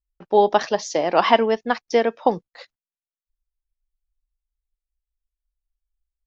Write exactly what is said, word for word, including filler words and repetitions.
bob achlysur oherwydd natur y pwnc.